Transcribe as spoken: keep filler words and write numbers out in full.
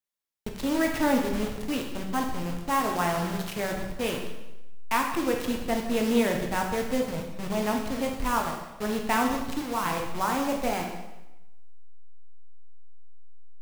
The king returned in his suite from hunting and sat a while in his chair of state, after which he sent the emirs about their business and went up to his palace, where he found his two wives lying abed